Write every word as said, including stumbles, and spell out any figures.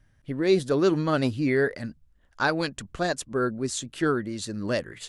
He raised a little money here, and I went to Plattsburgh with securities and letters.